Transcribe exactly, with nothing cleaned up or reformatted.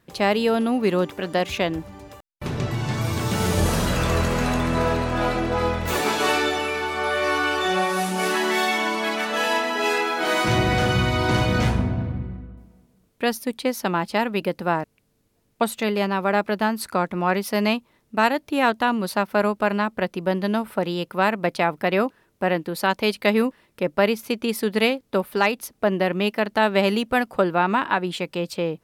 કર્મચારીઓનું વિરોધ પ્રદર્શન. પ્રસ્તુત છે સમાચાર વિગતવાર. ઓસ્ટ્રેલિયાના વડાપ્રધાન સ્કોટ મોરિસને ભારતથી આવતા મુસાફરો પરના પ્રતિબંધનો ફરી એકવાર બચાવ કર્યો, પરંતુ સાથે જ કહ્યું કે પરિસ્થિતિ સુધરે તો ફ્લાઇટ્સ પંદર મે કરતાં વહેલી પણ ખોલવામાં આવી શકે છે.